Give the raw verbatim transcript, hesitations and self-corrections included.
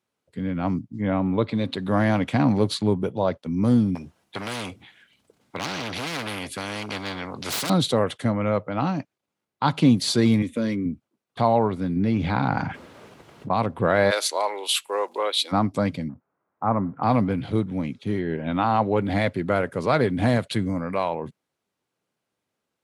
And I'm, you know, I'm looking at the ground. It kind of looks a little bit like the moon to me, but I ain't hearing anything. And then the sun starts coming up, and I, I can't see anything taller than knee high. A lot of grass, a lot of little scrub brush, and I'm thinking, I'd have, I'd have been hoodwinked here, and I wasn't happy about it because I didn't have two hundred dollars.